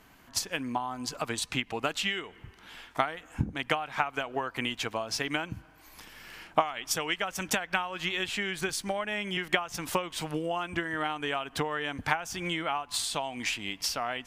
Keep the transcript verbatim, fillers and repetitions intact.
and minds of his people. That's you, right? May God have that work in each of us. Amen? All right, so we got some technology issues this morning. You've got some folks wandering around the auditorium, passing you out song sheets, all right?